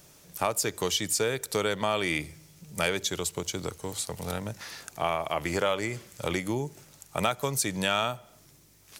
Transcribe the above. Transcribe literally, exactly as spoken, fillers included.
há cé Košice, ktoré mali najväčší rozpočet, ako samozrejme, a, a vyhrali ligu. A na konci dňa